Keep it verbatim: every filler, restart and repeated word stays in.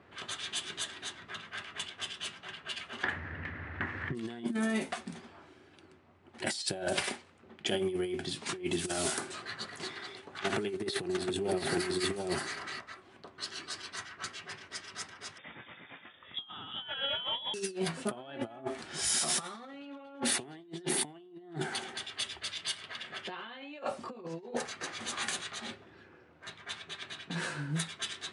Night. Night. That's uh, Jamie Reed as, Reed as well. I believe this one is as well. This one is as well. Yeah, fiver. Fiver. Fine as a fiver. That you cool.